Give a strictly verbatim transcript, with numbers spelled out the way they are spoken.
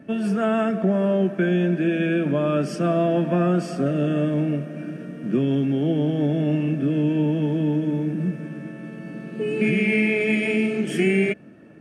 Na qual pendeu a salvação do mundo.